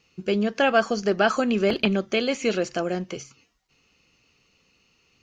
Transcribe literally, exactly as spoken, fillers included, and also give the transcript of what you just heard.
Desempeñó trabajos de bajo nivel en hoteles y restaurantes.